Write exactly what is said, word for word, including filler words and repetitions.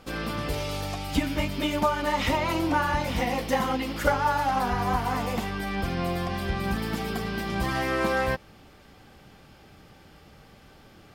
You make me wanna hang my head down and cry.